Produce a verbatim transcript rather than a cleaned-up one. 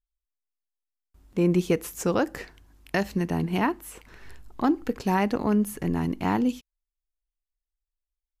Lehn dich jetzt zurück, öffne dein Herz und begleite uns in ein ehrliches